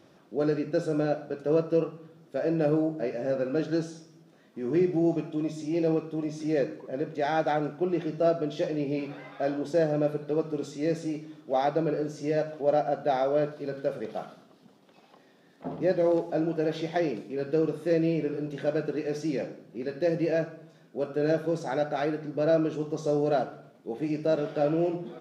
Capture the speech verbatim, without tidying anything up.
والذي اتسم بالتوتر فإنه أي هذا المجلس يهيب بالتونسيين والتونسيات الابتعاد عن كل خطاب من شأنه المساهمة في التوتر السياسي وعدم الانسياق وراء الدعوات إلى التفرقة. يدعو المترشحين إلى الدور الثاني للانتخابات الرئاسية إلى التهدئة والتنافس على قاعدة البرامج والتصورات وفي إطار القانون